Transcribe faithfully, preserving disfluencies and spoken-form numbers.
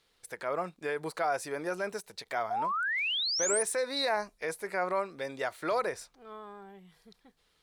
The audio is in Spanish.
Este cabrón, buscaba, si vendías lentes te checaba, ¿no? Pero ese día, este cabrón vendía flores. Ay.